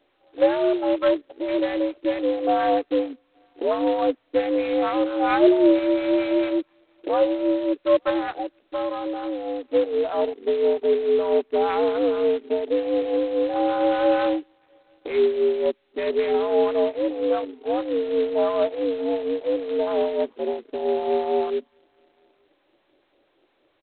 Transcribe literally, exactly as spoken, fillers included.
وسميع عليم وإن تطع أكثر من في الأرض يضلوك عن سبيل الله إن يتبعون إلا الظن وإن هم إلا يخرصون